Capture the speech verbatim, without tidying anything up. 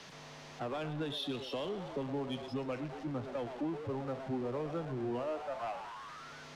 Abans d'eixir el sol, tot l'horitzó marítim està ocult per una poderosa nuvolada terral.